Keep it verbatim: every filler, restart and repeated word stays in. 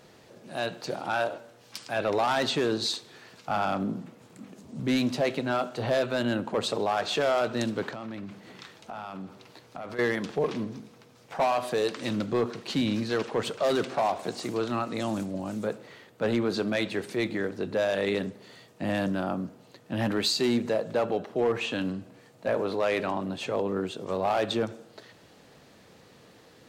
At, uh, at Elijah's um, being taken up to heaven, and of course Elisha then becoming um, a very important prophet in the book of Kings. There were, of course, other prophets. He was not the only one, but but he was a major figure of the day, and and um, and had received that double portion that was laid on the shoulders of Elijah.